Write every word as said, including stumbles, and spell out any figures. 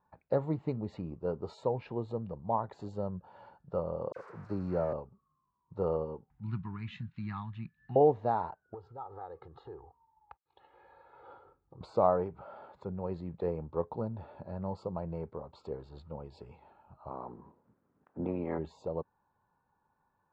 Everything we see, the, the socialism, the Marxism, the, the, uh, the liberation theology, all that was not Vatican two. I'm sorry, it's a noisy day in Brooklyn, and also my neighbor upstairs is noisy. Um, New Year's celebration.